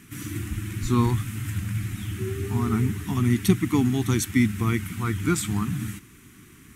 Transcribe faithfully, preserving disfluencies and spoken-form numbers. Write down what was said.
So on a, on a typical multi-speed bike like this one,